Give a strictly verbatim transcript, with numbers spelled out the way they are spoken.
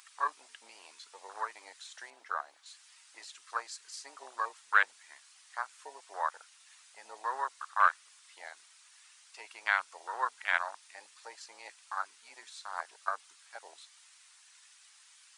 potent means of avoiding extreme dryness is to place a single loaf bread pan, half full of water, in the lower part of the piano, taking out the lower panel and placing it on either side of the pedals.